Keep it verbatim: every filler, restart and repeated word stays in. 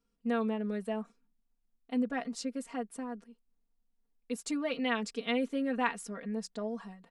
No, mademoiselle. And the Breton shook his head sadly. It's too late now to get anything of that sort in this dull head.